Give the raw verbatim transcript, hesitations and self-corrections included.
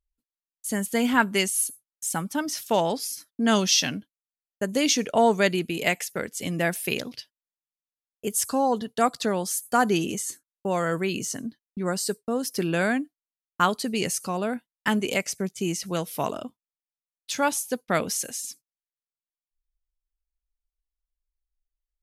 since they have this sometimes false notion that they should already be experts in their field. It's called doctoral studies for a reason. You are supposed to learn how to be a scholar, and the expertise will follow. Trust the process.